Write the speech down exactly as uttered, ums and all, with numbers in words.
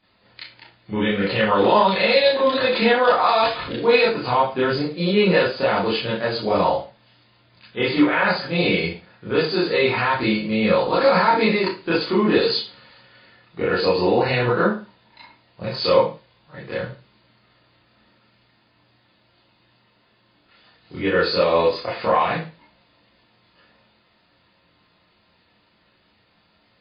Moving the camera along and moving the camera up, way at the top, there's an eating establishment as well. If you ask me, this is a happy meal. Look how happy this food is. We got ourselves a little hamburger, like so, right there. We get ourselves a fry.